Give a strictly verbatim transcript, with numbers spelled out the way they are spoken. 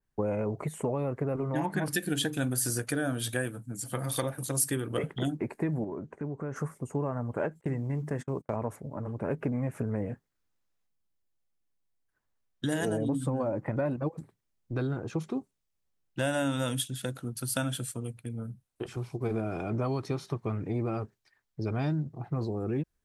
و- وكيس صغير كده يعني لونه ممكن احمر. افتكره شكلا بس الذاكره مش جايبه، خلاص خلاص خلاص كبر بقى اكتب فاهم. اكتبه اكتبه كده، شفت صورة، انا متأكد ان انت شو تعرفه، انا متأكد مية في المية. لا انا، آه، بص هو كان بقى الاول، ده اللي أنا شفته. لا لا لا مش فاكره، بس انا اشوفه لك كده. شوفوا كده دوت يا اسطى، كان ايه بقى؟ زمان واحنا صغيرين